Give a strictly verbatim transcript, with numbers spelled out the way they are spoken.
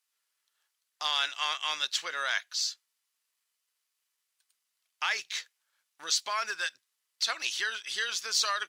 on, on, on the Twitter X. Ike responded that, Tony, here, here's this article